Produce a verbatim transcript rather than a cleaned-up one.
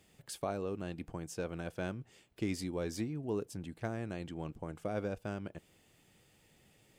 Philo ninety point seven F M, K Z Y Z, Willits and Ukiah ninety-one point five F M,